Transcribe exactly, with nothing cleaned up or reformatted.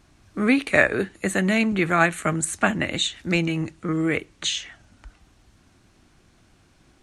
Rico is a name derived from Spanish meaning rich.